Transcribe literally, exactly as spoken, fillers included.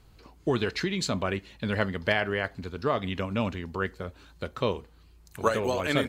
Or they're treating somebody and they're having a bad reaction to the drug and you don't know until you break the, the code. Right. Well, and in,